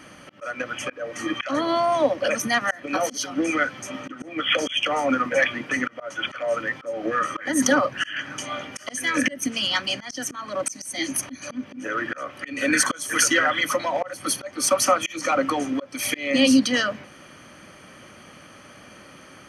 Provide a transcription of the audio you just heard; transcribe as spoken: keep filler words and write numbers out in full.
But I never said that was the title. Oh, it was never. But no, the rumor, the rumor's so strong that I'm actually thinking about just calling it Cold World. Like, that's dope. It sounds good to me. I mean, that's just my little two cents. There we go. And, and this question for Sierra, I mean, from an artist perspective, sometimes you just got to go with what the fans... Yeah, you do.